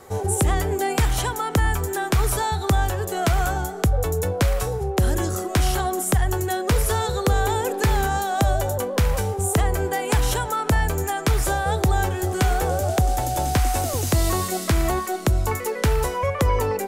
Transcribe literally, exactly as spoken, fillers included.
Sen de yaşama benden uzaklarda, darıxmışam senden uzaklarda. Sen de yaşama benden uzaklarda.